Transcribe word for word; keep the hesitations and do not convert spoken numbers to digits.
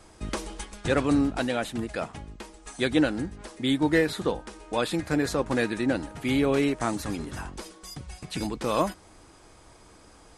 여러분 안녕하십니까? 여기는 미국의 수도 워싱턴에서 보내드리는 브이오에이 방송입니다. 지금부터